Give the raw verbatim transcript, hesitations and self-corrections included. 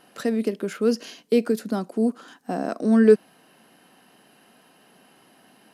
prévu quelque chose et que tout d'un coup, euh, on le